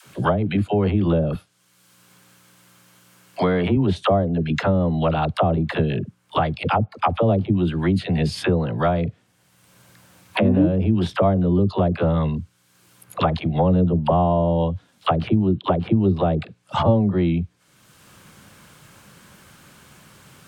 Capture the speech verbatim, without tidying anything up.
right before he left, where he was starting to become what I thought he could. Like, I, I felt like he was reaching his ceiling, right? And uh, he was starting to look like um, like he wanted the ball, like he was like he was like hungry.